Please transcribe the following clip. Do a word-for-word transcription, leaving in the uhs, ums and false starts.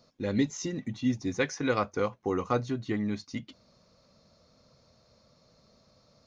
La médecine utilise des accélérateurs pour le radiodiagnostic.